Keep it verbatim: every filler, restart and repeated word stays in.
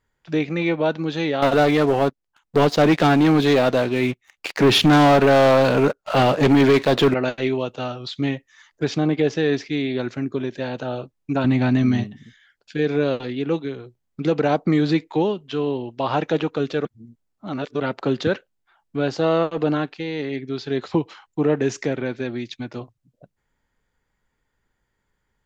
देखने के बाद मुझे याद आ गया, बहुत बहुत सारी कहानियां मुझे याद आ गई कि कृष्णा और एमिवे का जो लड़ाई हुआ था उसमें कृष्णा ने कैसे इसकी गर्लफ्रेंड को लेते आया था गाने गाने में। हम्म। फिर अ, ये लोग अ, मतलब रैप म्यूजिक को जो बाहर का जो कल्चर होता है ना, तो रैप कल्चर वैसा बना के एक दूसरे को पूरा डिस कर रहे थे बीच में तो।